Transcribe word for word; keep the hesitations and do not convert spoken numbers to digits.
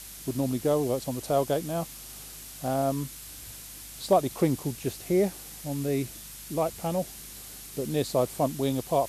would normally go, although it's on the tailgate now. Um, slightly crinkled just here on the light panel, but near side front wing, apart